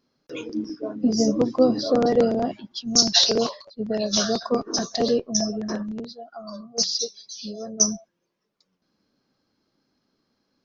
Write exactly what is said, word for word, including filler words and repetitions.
Izi mvugo z'abareba ikimashiro zigaragaza ko atari umurimo mwiza abantu bose bibonamo